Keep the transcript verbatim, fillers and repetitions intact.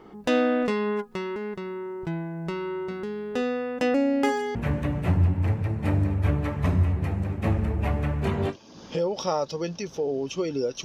เฮลคาร์ ยี่สิบสี่ ช่วยเหลือ